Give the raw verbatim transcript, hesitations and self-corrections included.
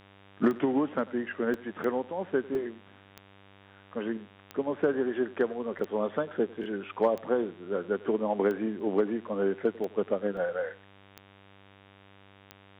Le Togo, c'est un pays que je connais depuis très longtemps. Ça a été, quand j'ai commencé à diriger le Cameroun en quatre-vingt-cinq, ça a été, je, je crois, après la, la tournée en Brésil, au Brésil qu'on avait faite pour préparer la, la,